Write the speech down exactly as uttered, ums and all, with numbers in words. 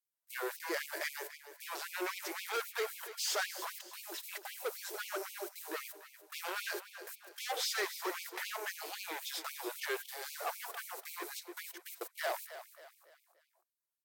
Yeah, and it was an anointing. We heard people say, what is now anointing there? We heard Paul said, when you come in here, just like the church, I'm not going to be here, there's going to be people out.